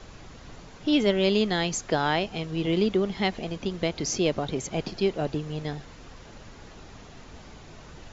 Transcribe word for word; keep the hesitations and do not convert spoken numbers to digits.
He is a really nice guy, and we really don't have anything bad to say about his attitude or demeanor.